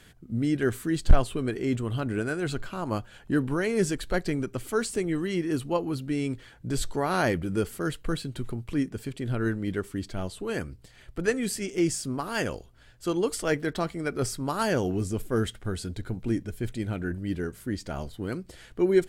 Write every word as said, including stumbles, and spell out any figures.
meter freestyle swim at age one hundred, and then there's a comma, your brain is expecting that the first thing you read is what was being described, the first person to complete the fifteen hundred meter freestyle swim. But then you see a smile. So it looks like they're talking that the smile was the first person to complete the fifteen hundred meter freestyle swim. But we have